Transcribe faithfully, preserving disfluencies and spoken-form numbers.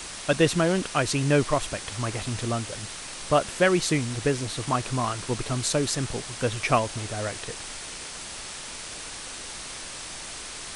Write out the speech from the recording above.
At this moment, I see no prospect of my getting to London, but very soon the business of my command will become so simple that a child may direct it.